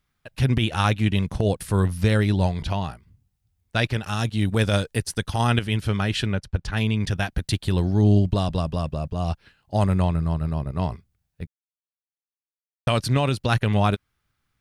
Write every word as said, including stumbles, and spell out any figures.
can be argued in court for a very long time. They can argue whether it's the kind of information that's pertaining to that particular rule, blah, blah, blah, blah, blah, on and on and on and on and on. So it's not as black and white.